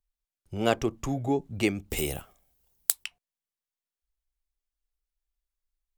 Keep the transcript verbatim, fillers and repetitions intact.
Ng'ato tugo gi mpira